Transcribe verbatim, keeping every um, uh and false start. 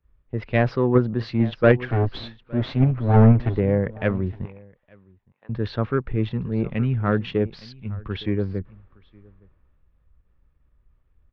His castle was besieged by troops who seemed willing to dare everything, and to suffer patiently any hardships in pursuit of victory.